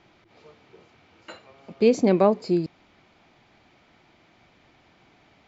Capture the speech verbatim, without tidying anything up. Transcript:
песня балтийск